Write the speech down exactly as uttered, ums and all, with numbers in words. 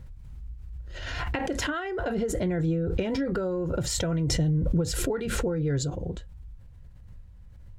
At the time of his interview, Andrew Gove of Stonington was forty-four years old.